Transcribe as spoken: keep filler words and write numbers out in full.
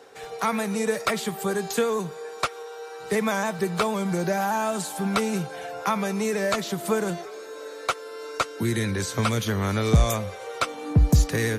I'ma need an extra for the two. They might have to go and build a house for me. I'ma need an extra for the. We done did so much around the law. Stay up